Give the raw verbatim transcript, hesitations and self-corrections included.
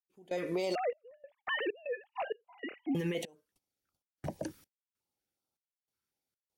people don't realise in the middle.